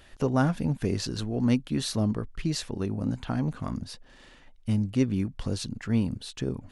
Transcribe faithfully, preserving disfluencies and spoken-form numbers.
The laughing faces will make you slumber peacefully when the time comes, and give you pleasant dreams, too.